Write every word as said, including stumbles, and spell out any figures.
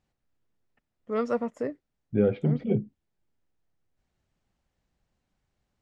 Du nimmst einfach C? Ja, ich nehme Okay. C.